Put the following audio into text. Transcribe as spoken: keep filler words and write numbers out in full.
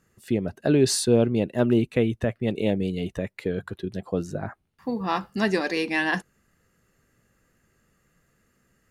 filmet először, milyen emlékeitek, milyen élményeitek kötődnek hozzá? Húha, nagyon régen lett.